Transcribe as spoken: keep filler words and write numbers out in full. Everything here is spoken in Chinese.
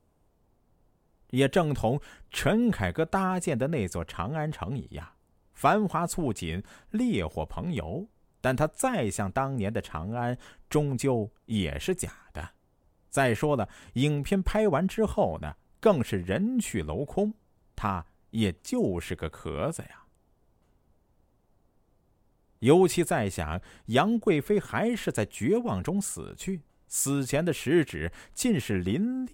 也正同陈凯歌搭建的那座长安城一样，繁华簇锦，烈火烹油，但它再像当年的长安，终究也是假的。再说了，影片拍完之后呢，更是人去楼空，它也就是个壳子呀。尤其在想杨贵妃还是在绝望中死去，死前的食指尽是淋